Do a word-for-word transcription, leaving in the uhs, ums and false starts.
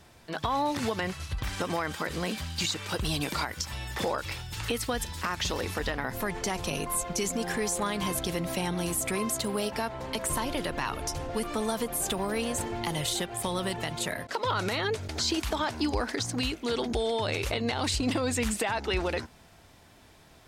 An all-woman, but more importantly, you should put me in your cart. Pork. It's what's actually for dinner. For decades, Disney Cruise Line has given families dreams to wake up excited about, with beloved stories and a ship full of adventure. Come on, man. She thought you were her sweet little boy, and now she knows exactly what a